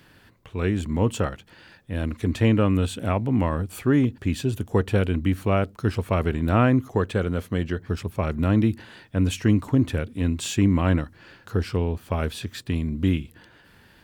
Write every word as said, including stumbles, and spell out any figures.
plays Mozart. And contained on this album are three pieces, the Quartet in B-flat, Koelschel five eighty-nine, Quartet in F major, Koelschel five ninety, and the String Quintet in C minor, Koelschel five sixteen B.